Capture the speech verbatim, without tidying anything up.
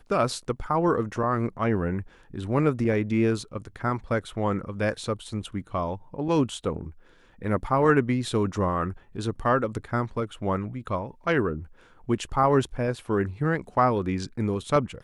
Thus, the power of drawing iron is one of the ideas of the complex one of that substance we call a lodestone, and a power to be so drawn is a part of the complex one we call iron, which powers pass for inherent qualities in those subjects.